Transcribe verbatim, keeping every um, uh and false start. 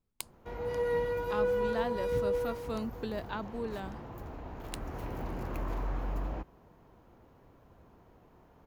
Avu le fefefem kple abo la.